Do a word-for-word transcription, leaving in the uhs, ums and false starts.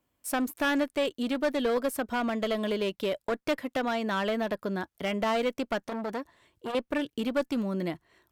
സംസ്ഥാനത്തെ ഇരുപത് ലോകസഭാ മണ്ഡലങ്ങളിലേക്ക് ഒറ്റഘട്ടമായി നാളെ നടക്കുന്ന രണ്ടായിരത്തി പത്തൊൻപത് ഏപ്രിൽ ഇരുപത്തിമൂന്നിന്